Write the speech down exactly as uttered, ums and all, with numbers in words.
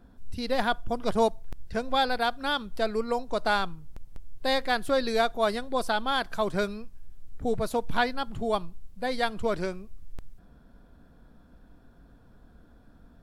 ที่ได้รับผลกระทบถึงว่าระดับน้ำจะลดลงก็ตามแต่การช่วยเหลือก็ยังบ่สามารถเข้าถึงผู้ประสบภัยน้ำท่วมได้อย่างทั่วถึง